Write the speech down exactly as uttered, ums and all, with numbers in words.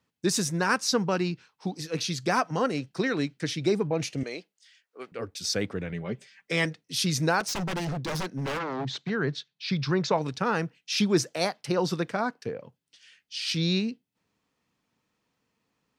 This is not somebody who, like, she's got money, clearly, because she gave a bunch to me, or to Sacred anyway. And she's not somebody who doesn't know spirits. She drinks all the time. She was at Tales of the Cocktail. She